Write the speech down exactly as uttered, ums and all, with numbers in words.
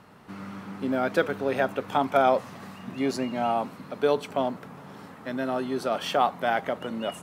You know, I typically have to pump out using um, a bilge pump, and then I'll use a shop vac up in the